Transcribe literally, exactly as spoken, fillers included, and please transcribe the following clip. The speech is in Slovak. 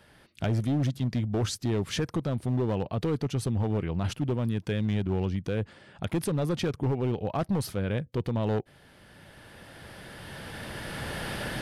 aj s využitím tých božstiev, všetko tam fungovalo. A to je to, čo som hovoril. Naštudovanie témy je dôležité. A keď som na začiatku hovoril o atmosfére, toto malo